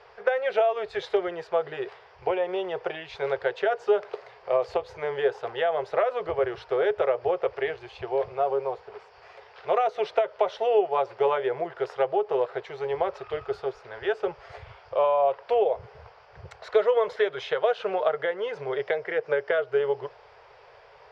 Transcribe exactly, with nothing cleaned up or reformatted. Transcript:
Тогда не жалуйтесь, что вы не смогли более-менее прилично накачаться э, собственным весом. Я вам сразу говорю, что это работа прежде всего на выносливость. Но раз уж так пошло у вас в голове, мулька сработала, хочу заниматься только собственным весом, э, то скажу вам следующее. Вашему организму и конкретно каждой его группе